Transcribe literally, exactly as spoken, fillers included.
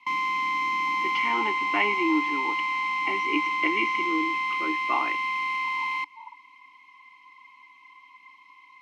The town has a bathing resort, as is Elysium close by.